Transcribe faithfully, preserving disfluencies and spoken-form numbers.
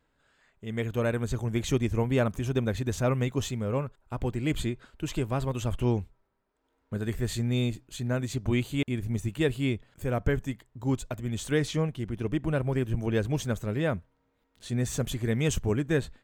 Οι μέχρι τώρα έρευνες έχουν δείξει ότι οι θρόμβοι αναπτύσσονται μεταξύ τεσσάρων με είκοσι ημερών από τη λήψη του σκευάσματος αυτού. Μετά τη χθεσινή συνάντηση που είχε η ρυθμιστική αρχή Therapeutic Goods Administration και η επιτροπή που είναι αρμόδια για τους εμβολιασμούς στην Αυστραλία, συνέστησαν ψυχραιμία στους πολίτες